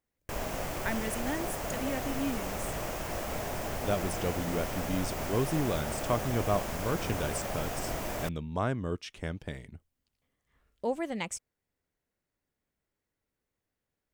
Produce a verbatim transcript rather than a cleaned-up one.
I'm Rosie Lenz, W F U News. That was W F U B's Rosie Lenz talking about merchandise cuts and the My Merch campaign. Over the next